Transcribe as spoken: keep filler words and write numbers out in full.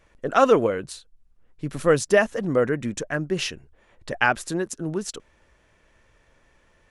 In other words, he prefers death and murder due to ambition, to abstinence and wisdom.